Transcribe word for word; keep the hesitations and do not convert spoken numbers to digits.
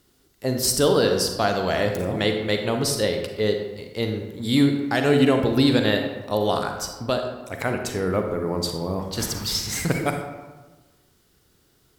and still is, by the way, yeah. make make no mistake. It in you. I know you don't believe in it a lot, but I kind of tear it up every once in a while. Just